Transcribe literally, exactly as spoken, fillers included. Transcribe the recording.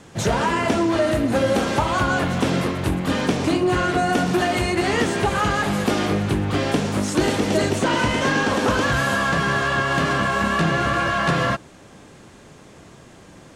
Try to win her heart. King Arthur played his part. Slipped inside her heart.